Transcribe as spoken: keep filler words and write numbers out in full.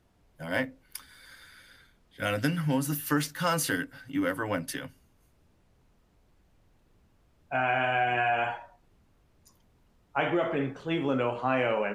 All right. Jonathan, what was the first concert you ever went to? Uh, I grew up in Cleveland, Ohio, and